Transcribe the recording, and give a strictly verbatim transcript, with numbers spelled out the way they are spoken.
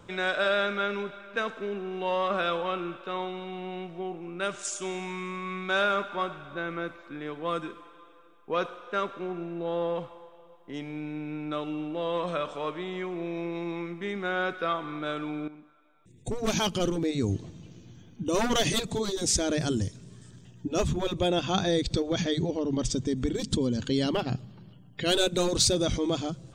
آمنوا اتقوا الله ولتنظر نفس ما قدمت لغد واتقوا الله إن الله خبير بما تعملون كو حق الرميو دور حلكو إذن ساري الله نف والبناها ايكتو وحي أهر مرستي بالرتولة قيامها كان دور سدى حمها